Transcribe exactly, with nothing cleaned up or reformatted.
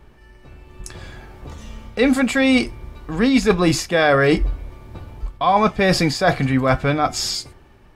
Infantry, reasonably scary. Armor piercing secondary weapon, that's